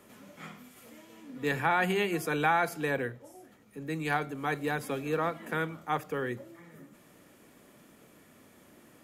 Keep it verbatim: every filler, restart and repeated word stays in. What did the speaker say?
The ha here is a last letter. And then you have the mad ya saghira come after it.